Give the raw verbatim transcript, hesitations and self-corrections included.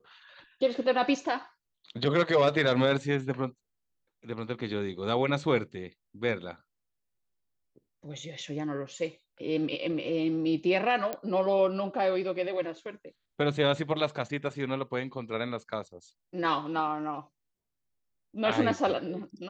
¿Quieres que te dé una pista? Yo creo que voy a tirarme a ver si es de pronto, de pronto el que yo digo. Da buena suerte verla. Pues yo eso ya no lo sé. En, en, en mi tierra no, no lo, nunca he oído que dé buena suerte. Pero se va así por las casitas y uno lo puede encontrar en las casas. No, no, no. No es Ay, una sala, no, no